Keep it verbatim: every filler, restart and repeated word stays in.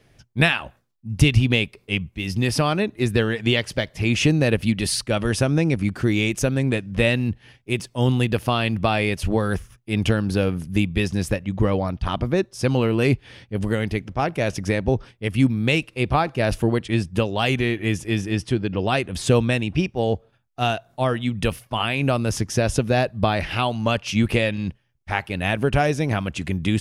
Now, did he make a business on it? Is there the expectation that if you discover something, if you create something, that then it's only defined by its worth in terms of the business that you grow on top of it? Similarly, if we're going to take the podcast example, if you make a podcast for which is delighted, is is is to the delight of so many people, uh, are you defined on the success of that by how much you can pack in advertising, how much you can do